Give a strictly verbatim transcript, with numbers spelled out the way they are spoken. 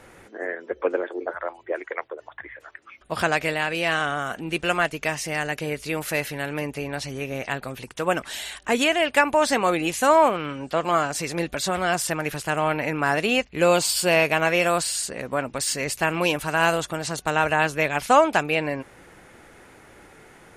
eh, después de la Segunda Guerra Mundial y que no podemos traicionarlos. Ojalá que la vía diplomática sea la que triunfe finalmente y no se llegue al conflicto. Bueno, ayer el campo se movilizó, en torno a seis mil personas se manifestaron en Madrid. Los eh, ganaderos, eh, bueno, pues están muy enfadados con esas palabras de Garzón, también en